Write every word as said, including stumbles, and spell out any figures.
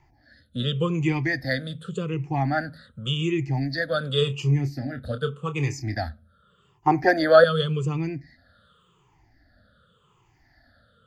일본 기업의 대미 투자를 포함한 미일 경제관계의 중요성을 거듭 확인했습니다. 한편 이와야 외무상은